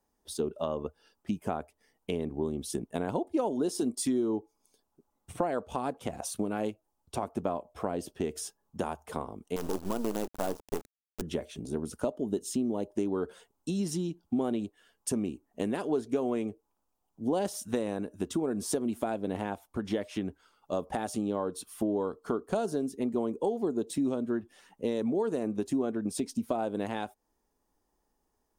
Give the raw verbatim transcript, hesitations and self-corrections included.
episode of Peacock and Williamson. And I hope y'all listen to prior podcasts when I talked about prize picks dot com and those Monday night prize pick projections. There was a couple that seemed like they were easy money to me. And that was going less than the two seventy-five and a half projection of passing yards for Kirk Cousins and going over the two hundred and more than the two sixty-five and a half